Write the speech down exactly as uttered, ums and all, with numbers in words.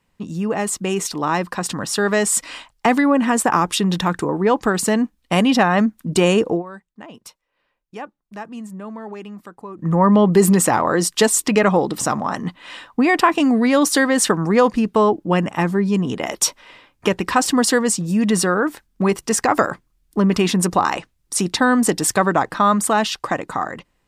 U S-based live customer service. Everyone has the option to talk to a real person anytime, day or night. Yep, that means no more waiting for, quote, normal business hours just to get a hold of someone. We are talking real service from real people whenever you need it. Get the customer service you deserve with Discover. Limitations apply. See terms at discover.com slash credit card.